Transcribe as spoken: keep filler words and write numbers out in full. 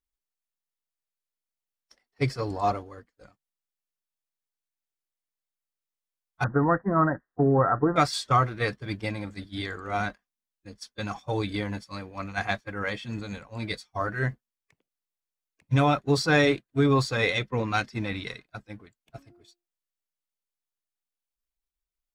It takes a lot of work, though. I've been working on it for, I believe I started it at the beginning of the year, right? It's been a whole year and it's only one and a half iterations, and it only gets harder. You know what? We'll say, we will say April nineteen eighty-eight. I think we, I think we